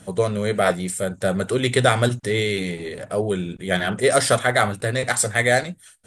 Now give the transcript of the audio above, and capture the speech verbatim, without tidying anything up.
موضوع نويبع دي، فانت ما تقولي كده عملت ايه اول، يعني عم ايه اشهر حاجه عملتها هناك، احسن حاجه يعني.